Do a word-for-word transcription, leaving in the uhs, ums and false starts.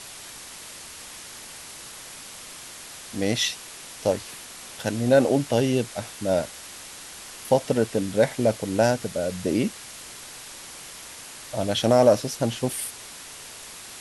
ماشي. طيب خلينا نقول، طيب احنا فترة الرحلة كلها تبقى قد ايه؟ علشان على اساس هنشوف